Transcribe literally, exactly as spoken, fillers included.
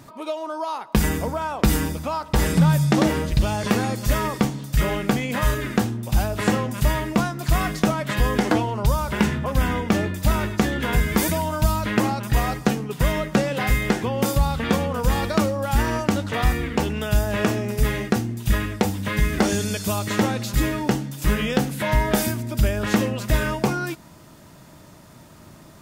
We're gonna rock around the clock tonight. Put your glad rags on, join me, hun. We'll have some fun when the clock strikes one. We're gonna rock around the clock tonight. We're gonna rock, rock, rock through the broad daylight. We're gonna rock, gonna rock around the clock tonight. When the clock strikes two, three and four, if the band slows down,